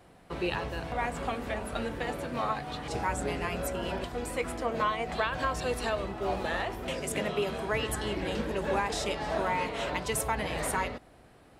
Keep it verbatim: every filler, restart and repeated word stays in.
I'll be at the Rise Conference on the first of March two thousand nineteen from six till nine, Roundhouse Hotel in Bournemouth. It's going to be a great evening full of worship, prayer and just fun and excitement.